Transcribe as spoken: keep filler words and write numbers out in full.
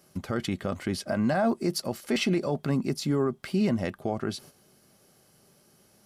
thirty countries, and now it's officially opening its European headquarters